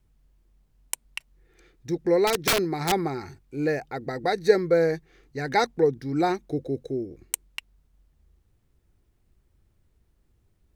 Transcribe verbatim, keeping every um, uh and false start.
Dukplɔla John Mahama le agbagba dzem be yeagakplɔ du la kokoko.